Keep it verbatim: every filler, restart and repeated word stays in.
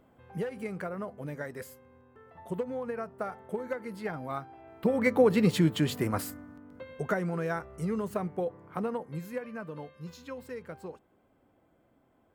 宮城県からのお願いです。子どもを狙った声掛け事案は登下校時に集中しています。お買い物や犬の散歩、花の水やりなどの日常生活を